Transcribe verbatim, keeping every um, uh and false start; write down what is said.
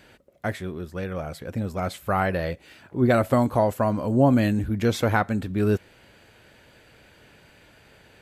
Actually, it was later last week. I think it was last Friday. We got a phone call from a woman who just so happened to be listening.